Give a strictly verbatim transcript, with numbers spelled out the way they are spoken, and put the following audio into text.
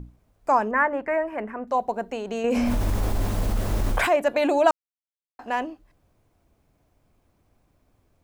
ก่อนหน้านี้ก็ยังเห็นทำตัวปกติดีใครจะไปรู้ล่ะแบบนั้น